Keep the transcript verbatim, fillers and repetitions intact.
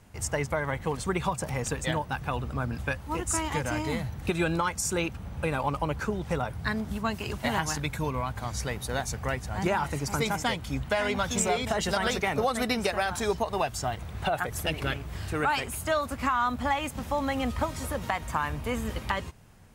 It stays very, very cool. It's really hot out here, so it's yeah. not that cold at the moment, but what it's a great good idea. idea. Gives you a night's sleep, you know, on, on a cool pillow. And you won't get your pillow It has wet. to be cool or I can't sleep, so that's a great idea. Yeah, I think it's fantastic. Steve, thank you very thank much you. indeed. Pleasure, thanks again. The ones thank we didn't get so round much. to, we'll put on the website. Perfect. Absolutely. Thank you, mate. Terrific. Right, still to come, plays performing in Pilchers at bedtime. This is, uh,